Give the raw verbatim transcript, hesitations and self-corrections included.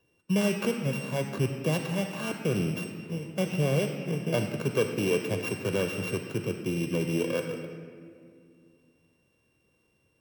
My goodness, how could that have happened? Okay, and could that be a toxic relationship? Could that be maybe a...